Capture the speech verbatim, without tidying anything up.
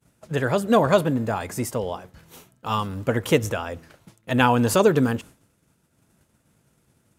Did her husband? No, her husband didn't die because he's still alive. Um, but her kids died. And now in this other dimension,